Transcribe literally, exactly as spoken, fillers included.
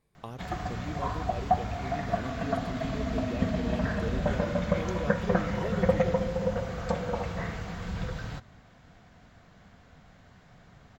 આર્થિક મંદી માટે મારી કંપનીની નાણાકીય સ્થિતિને તૈયાર કરવાની જરૂરિયાત મને રાત્રે ઊંઘવા નથી દેતી.